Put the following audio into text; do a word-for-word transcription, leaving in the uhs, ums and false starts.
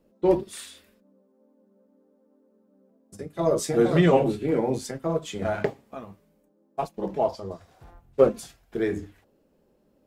Todos. Sem calotinha. Sem dois mil e onze. dois mil e onze, sem calotinha. É. Ah, não. Faço proposta agora. Quantos? treze.